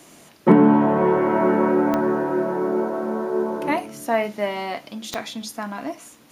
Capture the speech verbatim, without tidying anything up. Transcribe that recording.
Okay, so the instructions sound like this.